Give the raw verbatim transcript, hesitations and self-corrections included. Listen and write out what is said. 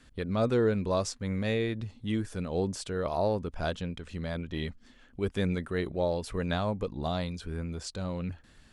Yet mother and blossoming maid, youth and oldster, all the pageant of humanity within the great walls were now but lines within the stone.